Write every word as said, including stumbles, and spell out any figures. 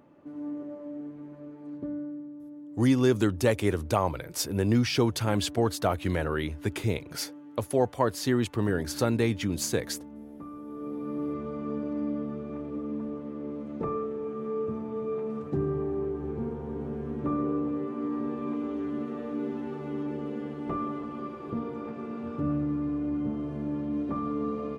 Relive their decade of dominance in the new Showtime sports documentary, The Kings, a four-part series premiering Sunday, June sixth.